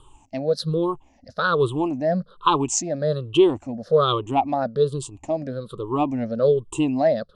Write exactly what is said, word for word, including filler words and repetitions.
And what's more, if I was one of them, I would see a man in Jericho before I would drop my business and come to him for the rubbing of an old tin lamp.